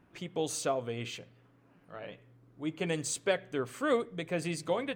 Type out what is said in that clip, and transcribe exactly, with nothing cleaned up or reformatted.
people's salvation, right? We can inspect their fruit because he's going to